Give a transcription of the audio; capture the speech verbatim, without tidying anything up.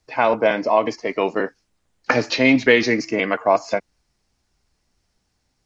Taliban's August takeover has changed Beijing's game across the